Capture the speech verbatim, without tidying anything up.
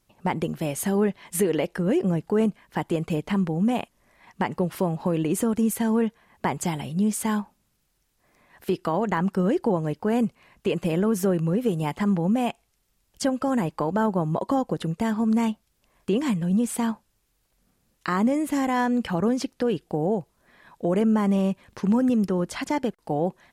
Bạn định về Seoul dự lễ cưới người quen và tiện thể thăm bố mẹ. Bạn cùng Phùng hồi lý do đi Seoul, bạn trả lời như sau. Vì có đám cưới của người quen, tiện thể lâu rồi mới về nhà thăm bố mẹ. Trong câu này có bao gồm mẫu câu của chúng ta hôm nay. Tiếng Hàn nói như sau. 아는 사람 결혼식도 있고 오랜만에 부모님도 찾아뵙고